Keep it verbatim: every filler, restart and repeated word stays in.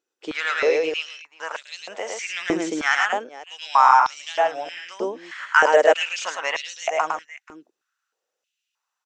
que yo lo veo y digo, de repente si nos enseñaran como a mirar al mundo, a tratar de resolver,